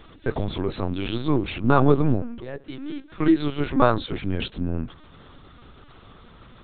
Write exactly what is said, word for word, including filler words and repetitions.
a consolação de Jesus, não a do mundo. Felizes os mansos neste mundo.